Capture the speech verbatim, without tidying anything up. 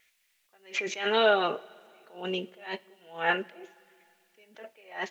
Cuando dices: "Ya no se comunica como antes", siento que has